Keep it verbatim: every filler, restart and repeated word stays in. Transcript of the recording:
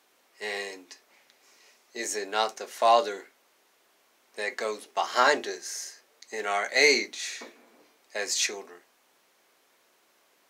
And is it not the Father that goes behind us in our age as children?